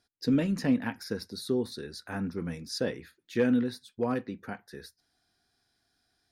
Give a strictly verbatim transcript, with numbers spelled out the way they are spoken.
To maintain access to sources and remain safe, journalists widely practiced